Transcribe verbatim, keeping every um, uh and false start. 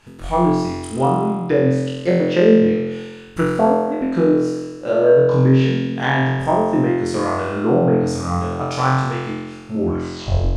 policies, one that is ever-changing, precisely because uh, the Commission and policymakers around it, the lawmakers around it, are trying to make it more